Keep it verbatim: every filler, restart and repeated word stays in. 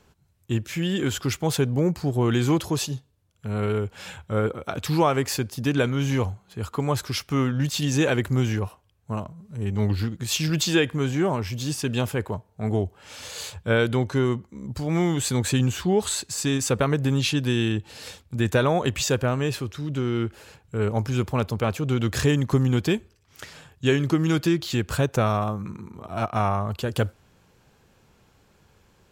Et puis, ce que je pense être bon pour les autres aussi. Euh, euh, toujours avec cette idée de la mesure. C'est-à-dire, comment est-ce que je peux l'utiliser avec mesure ? Voilà. Et donc, je, si je l'utilise avec mesure, j'utilise c'est bien fait, quoi, en gros. Euh, donc, euh, pour nous, c'est, donc, c'est une source, c'est, ça permet de dénicher des, des talents, et puis ça permet surtout, de, euh, en plus de prendre la température, de, de créer une communauté. Il y a une communauté qui est prête à... à, à qui a, qui a